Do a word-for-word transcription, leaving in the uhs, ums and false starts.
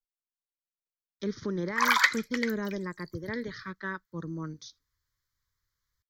El funeral fue celebrado en la catedral de Jaca por Mons.